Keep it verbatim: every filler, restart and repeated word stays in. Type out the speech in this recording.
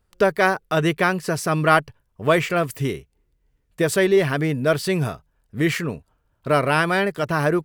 गुप्तका अधिकांश सम्राट वैष्णव थिए, त्यसैले हामी नरसिंह, विष्णु र रामायण कथाहरू